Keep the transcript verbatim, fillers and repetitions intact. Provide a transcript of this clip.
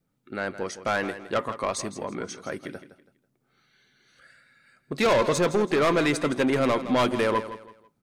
näin poispäin, niin jakakaa sivua myös kaikille. Mutta joo, tosiaan puhuttiin Ameliista, miten ihana maaginen elokuva